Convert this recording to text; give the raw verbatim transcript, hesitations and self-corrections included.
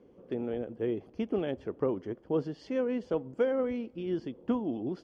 The Key to Nature project was a series of very easy tools